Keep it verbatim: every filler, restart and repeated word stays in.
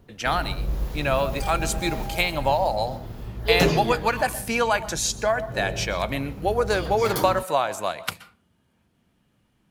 Johnny, you know, the undisputable king of all. And what, what did that feel like to start that show? I mean, what were the what were the butterflies like?